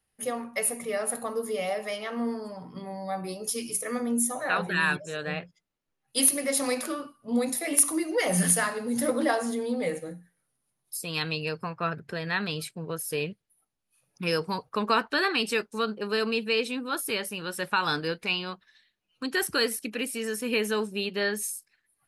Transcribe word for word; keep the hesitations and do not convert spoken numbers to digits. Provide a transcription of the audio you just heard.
que essa criança, quando vier, venha num, num ambiente extremamente saudável. E Saudável, isso, né? isso me deixa muito, muito feliz comigo mesma, sabe? Muito orgulhosa de mim mesma. Sim, amiga, eu concordo plenamente com você. Eu con- concordo plenamente. Eu, vou- eu, eu me vejo em você, assim, você falando. Eu tenho muitas coisas que precisam ser resolvidas